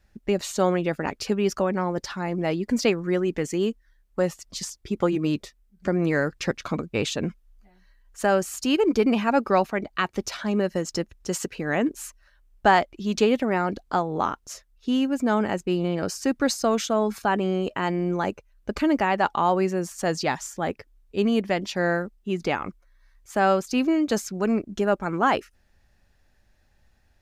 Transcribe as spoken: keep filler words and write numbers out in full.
they have so many different activities going on all the time that you can stay really busy with just people you meet from your church congregation. Yeah. So Stephen didn't have a girlfriend at the time of his di- disappearance, but he dated around a lot. He was known as being, you know, super social, funny, and like the kind of guy that always is, says yes, like any adventure, he's down. So Stephen just wouldn't give up on life.